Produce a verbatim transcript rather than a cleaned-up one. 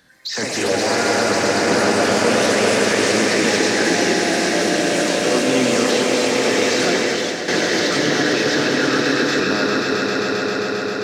Se activará los niños de diez años.